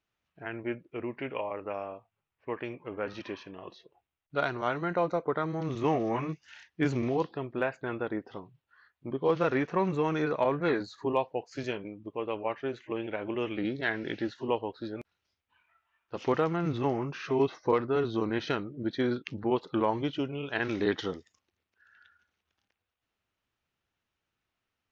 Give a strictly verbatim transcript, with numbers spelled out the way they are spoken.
and with rooted or the floating vegetation also. The environment of the Potamon zone is more complex than the Rhythron, because the Rhythron zone is always full of oxygen because the water is flowing regularly and it is full of oxygen. The Potamon zone shows further zonation, which is both longitudinal and lateral.